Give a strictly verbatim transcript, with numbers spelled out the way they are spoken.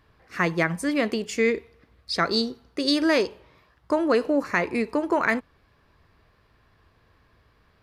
海洋资源地区。小一，第一类，供维护海域公共安